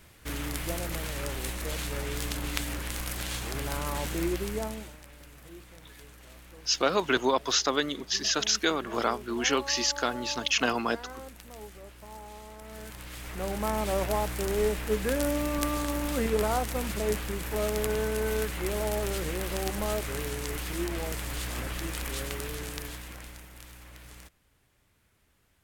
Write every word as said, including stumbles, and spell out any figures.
The gentleman earlier said Ray will now be the young man. Svého vlivu a postavení u císařského dvora využil k získání značného majetku. No matter what there is to do, he'll have some place to flirt. He'll order his old mother to wash his shirt.